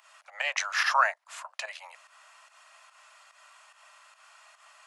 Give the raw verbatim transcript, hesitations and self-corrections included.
The Major shrank from taking it.